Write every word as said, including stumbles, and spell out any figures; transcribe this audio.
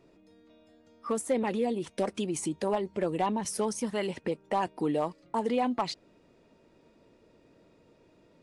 José María Listorti visitó al programa Socios del Espectáculo, Adrián Payá.